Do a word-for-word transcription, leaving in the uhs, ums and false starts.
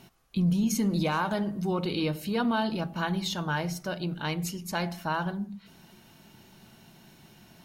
In diesen Jahren wurde er viermal japanischer Meister im Einzelzeitfahren.